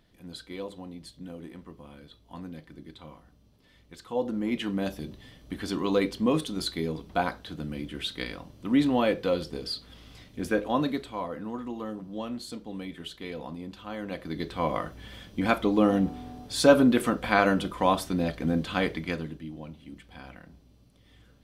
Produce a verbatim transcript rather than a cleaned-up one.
and the scales one needs to know to improvise on the neck of the guitar. It's called the major method because it relates most of the scales back to the major scale. The reason why it does this is that on the guitar, in order to learn one simple major scale on the entire neck of the guitar, you have to learn seven different patterns across the neck and then tie it together to be one huge pattern.